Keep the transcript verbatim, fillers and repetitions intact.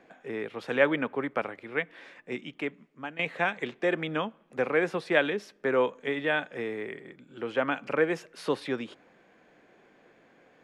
eh, Rosalía Winocuri Parraguirre, eh, y que maneja el término de redes sociales, pero ella eh, los llama redes sociodigitales.